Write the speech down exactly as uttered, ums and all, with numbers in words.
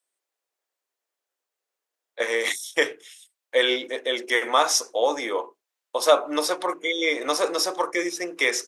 Eh, el el que más odio. O sea, no sé por qué no sé no sé por qué dicen que